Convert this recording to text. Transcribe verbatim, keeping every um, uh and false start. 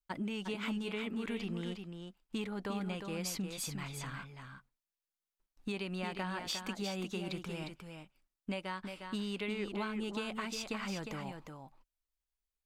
네게 한 일을 물으리니 이로도 내게 숨기지 말라. 예레미야가 시드기야에게 이르되 내가 이 일을 왕에게 아시게 하여도